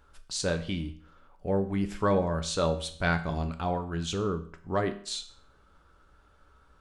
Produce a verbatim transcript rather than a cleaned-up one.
said he, or we throw ourselves back on our reserved rights.